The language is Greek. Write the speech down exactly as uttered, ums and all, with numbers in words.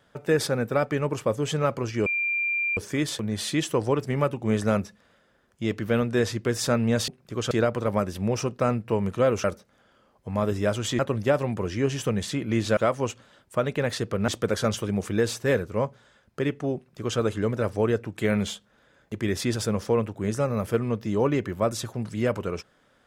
ανετράπη ενώ προσπαθούσε να προσγειωθεί στο νησί στο βόρειο τμήμα του Κουίνσλαντ. Οι επιβαίνοντες υπέστησαν μια σειρά από τραυματισμούς όταν το μικρό αεροσκάφος ομάδες διάσωσης για τον διάδρομο προσγείωσης στο νησί Λίζα. Σκάφος φάνηκε να ξεπερνά, πέταξαν στο δημοφιλές θέρετρο, περίπου διακόσια σαράντα χιλιόμετρα βόρεια του Κέρνς. Οι υπηρεσίες ασθενοφόρων του Κουίνσλαντ αναφέρουν ότι όλοι οι επιβάτες έχουν βγει από το αεροσκάφος.